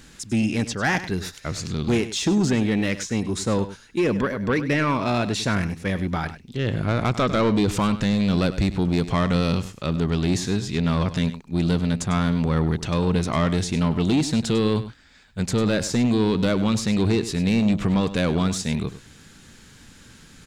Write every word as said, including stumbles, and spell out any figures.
be interactive Absolutely. with choosing your next single. So yeah, bre- break down uh, The Shining for everybody. Yeah, I, I thought that would be a fun thing to let people be a part of of the releases. You know, I think we live in a time where we're told as artists, you know, release until until that single, that one single hits, and then you promote that one single.